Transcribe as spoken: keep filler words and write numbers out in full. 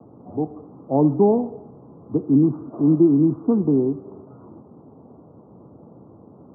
book. Although the in, in the initial days